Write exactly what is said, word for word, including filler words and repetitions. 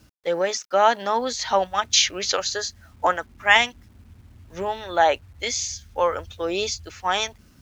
They waste God knows how much resources on a prank room like this for employees to find